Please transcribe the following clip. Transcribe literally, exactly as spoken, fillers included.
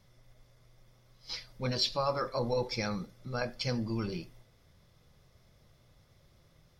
When his father awoke him, Mughtim Ghuli